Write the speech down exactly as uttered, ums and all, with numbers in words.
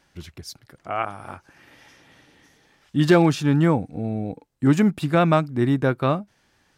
그러셨겠습니까? 아, 이장호 씨는요, 어, 요즘 비가 막 내리다가